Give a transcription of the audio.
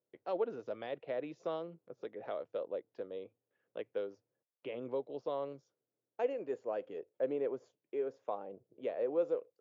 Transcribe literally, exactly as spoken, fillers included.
oh, what is this, a Mad Caddy song? That's like how it felt like to me, like those gang vocal songs. I didn't dislike it. I mean, it was it was fine. Yeah, it wasn't